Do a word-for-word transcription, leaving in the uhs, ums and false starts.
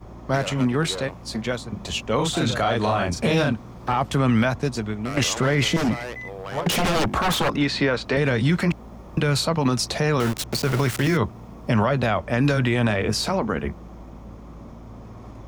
matching in your state, suggested doses, guidelines, and optimum methods of administration. Once you know your personal E C S data, you can do supplements tailored specifically for you. And right now, EndoDNA is celebrating